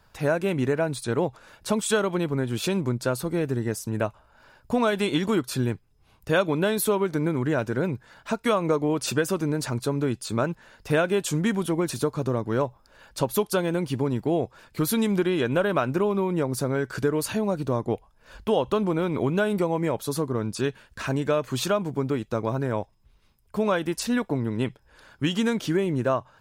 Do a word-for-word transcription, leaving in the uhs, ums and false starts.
대학의 미래란 주제로 청취자 여러분이 보내주신 문자 소개해드리겠습니다. 콩 아이디 일구육칠 님. 대학 온라인 수업을 듣는 우리 아들은 학교 안 가고 집에서 듣는 장점도 있지만 대학의 준비 부족을 지적하더라고요. 접속장애는 기본이고 교수님들이 옛날에 만들어 놓은 영상을 그대로 사용하기도 하고 또 어떤 분은 온라인 경험이 없어서 그런지 강의가 부실한 부분도 있다고 하네요. 콩 아이디 칠육공육 님. 위기는 기회입니다.